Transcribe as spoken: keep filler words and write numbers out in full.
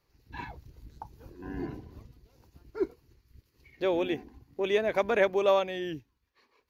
જો ઓલી ઓલી એને ખબર હે બોલાવાની